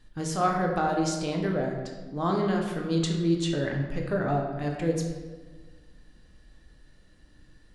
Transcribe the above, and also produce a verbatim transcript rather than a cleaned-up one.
I saw her body stand erect, long enough for me to reach her and pick her up after its